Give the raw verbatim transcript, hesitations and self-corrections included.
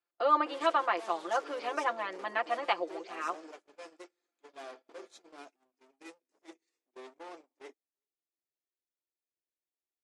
เออมากินข้าวตอนบ่ายสองแล้วคือฉันไปทำงานมันนัดฉันตั้งแต่หกโมงเช้า